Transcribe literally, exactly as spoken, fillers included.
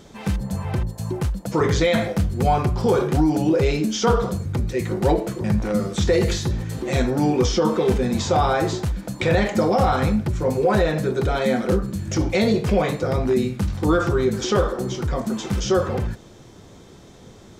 For example, one could rule a circle. You can take a rope and uh, stakes and rule a circle of any size, connect a line from one end of the diameter to any point on the periphery of the circle, the circumference of the circle.